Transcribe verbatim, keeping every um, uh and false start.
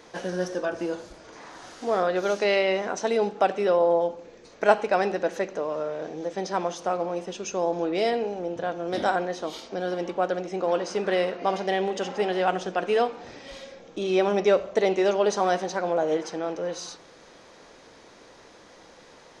¿Qué haces de este partido? Bueno, yo creo que ha salido un partido prácticamente perfecto. En defensa hemos estado, como dice Suso, muy bien. Mientras nos metan eso, menos de veinticuatro, veinticinco goles, siempre vamos a tener muchas opciones de llevarnos el partido. Y hemos metido treinta y dos goles a una defensa como la de Elche, ¿no? Entonces